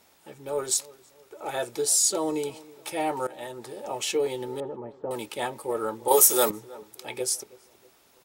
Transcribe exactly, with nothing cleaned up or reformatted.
I've noticed I have this Sony camera, and I'll show you in a minute my Sony camcorder, and both of them, I guess the